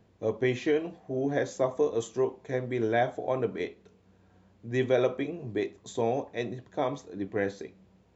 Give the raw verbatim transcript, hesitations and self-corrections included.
A patient who has suffered a stroke can be left on the bed, developing bed sore, and it becomes depressing.